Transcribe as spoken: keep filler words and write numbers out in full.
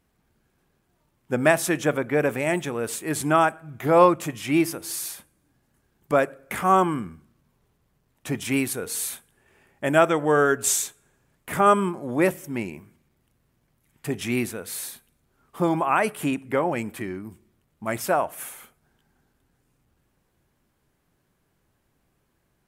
The message of a good evangelist is not go to Jesus, but come to Jesus. In other words, come with me to Jesus, whom I keep going to myself.